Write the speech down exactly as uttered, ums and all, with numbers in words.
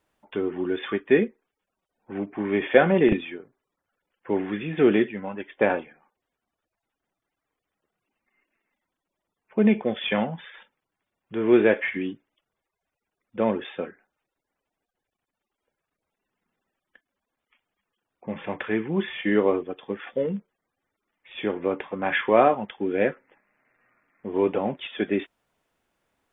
Quand vous le souhaitez, vous pouvez fermer les yeux pour vous isoler du monde extérieur. Prenez conscience de vos appuis dans le sol. Concentrez-vous sur votre front, sur votre mâchoire entrouverte, vos dents qui se dessinent.